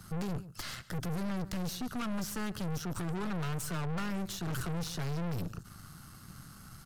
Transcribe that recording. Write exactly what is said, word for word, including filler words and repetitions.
ב. כתבים איתי שיקמן מוסר כי הם שוחררו למעצר בית של חמישה ימים.